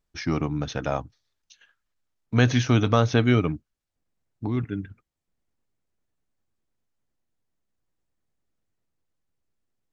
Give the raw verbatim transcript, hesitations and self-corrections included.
Çalışıyorum mesela. Matrix oyunu ben seviyorum. Buyur dinliyorum.